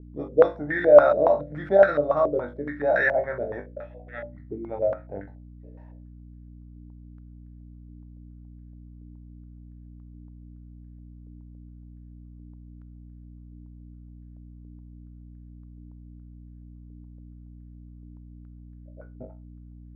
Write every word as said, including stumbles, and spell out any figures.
بالظبط. دي اه دي فعلا اللي هقدر اشتري فيها اي حاجه انا عايزها، كل اللي انا محتاجه.